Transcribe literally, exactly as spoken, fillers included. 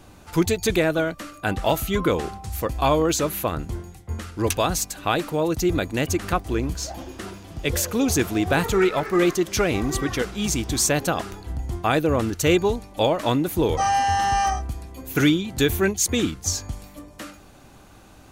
Put it together and off you go for hours of fun. Robust, high-quality magnetic couplings, exclusively battery-operated trains which are easy to set up, either on the table or on the floor. Three different speeds.